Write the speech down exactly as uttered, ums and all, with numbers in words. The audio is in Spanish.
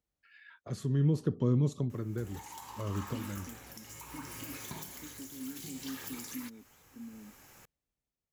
Asumimos que podemos comprenderlo habitualmente.